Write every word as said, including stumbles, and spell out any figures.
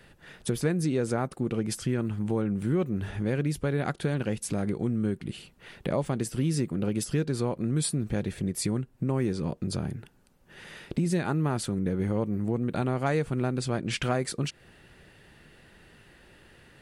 Selbst wenn Sie Ihr Saatgut registrieren wollen würden, wäre dies bei der aktuellen Rechtslage unmöglich. Der Aufwand ist riesig und registrierte Sorten müssen per Definition neue Sorten sein. Diese Anmaßungen der Behörden wurden mit einer Reihe von landesweiten Streiks und